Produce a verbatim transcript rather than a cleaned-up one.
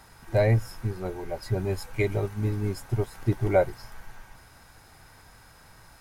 facultades y regulaciones que los ministros titulares.